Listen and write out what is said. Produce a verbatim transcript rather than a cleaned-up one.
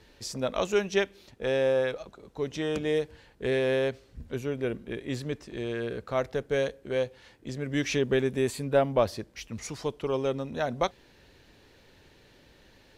Az önce e, Kocaeli, e, özür dilerim e, İzmit, e, Kartepe ve İzmir Büyükşehir Belediyesi'nden bahsetmiştim. Su faturalarının yani bak